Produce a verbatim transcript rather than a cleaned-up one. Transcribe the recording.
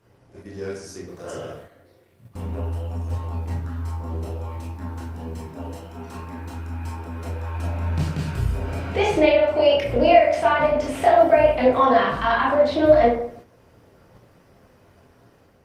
Виділятися свої потенціали. This Native Week, we are excited to celebrate and honour our Aboriginal and